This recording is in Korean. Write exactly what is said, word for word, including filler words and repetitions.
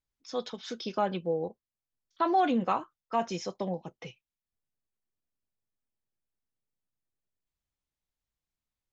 그래서 접수 기간이 뭐 삼월인가까지 있었던 것 같아.